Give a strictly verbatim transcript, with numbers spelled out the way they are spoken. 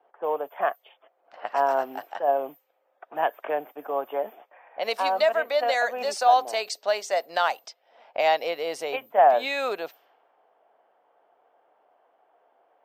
It's all attached. Um, so that's going to be gorgeous. And if you've um, never been there, really this all there. takes place at night. And it is a it beautiful